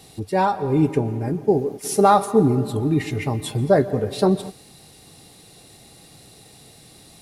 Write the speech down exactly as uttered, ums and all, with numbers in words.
土家为一种南部斯拉夫民族历史上存在过的乡村。